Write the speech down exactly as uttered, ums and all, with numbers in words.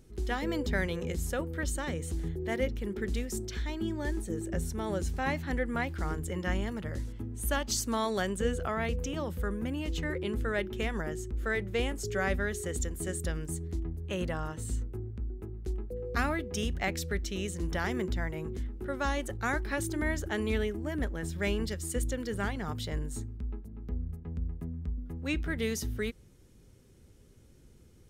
Diamond turning is so precise that it can produce tiny lenses as small as five hundred microns in diameter. Such small lenses are ideal for miniature infrared cameras for advanced driver assistance systems, A D A S. Our deep expertise in diamond turning provides our customers a nearly limitless range of system design options. We produce free